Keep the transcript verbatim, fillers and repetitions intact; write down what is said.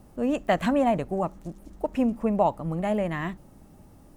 เฮ้ยแต่ถ้ามีอะไรเดี๋ยวกูแบบกูพิมพ์คุยบอกกับมึงได้เลยนะ